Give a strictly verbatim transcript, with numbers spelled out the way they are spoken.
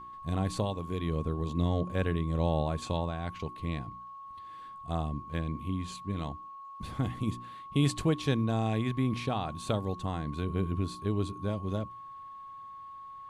and I saw the video. There was no editing at all. I saw the actual cam. Um, and he's, you know, he's he's twitching. Uh, he's being shot several times. It, it was it was that was that.